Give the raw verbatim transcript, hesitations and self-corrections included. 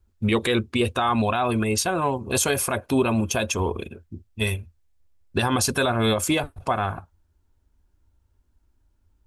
Vio que el pie estaba morado y me dice, "Ah, no, eso es fractura, muchacho. Eh, eh, déjame hacerte las radiografías para,